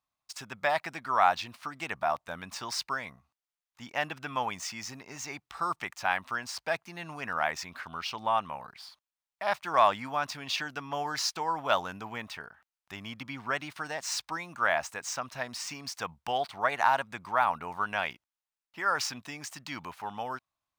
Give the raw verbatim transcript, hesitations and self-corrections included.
to the back of the garage and forget about them until spring. The end of the mowing season is a perfect time for inspecting and winterizing commercial lawnmowers. After all, you want to ensure the mowers store well in the winter. They need to be ready for that spring grass that sometimes seems to bolt right out of the ground overnight. Here are some things to do before mowers.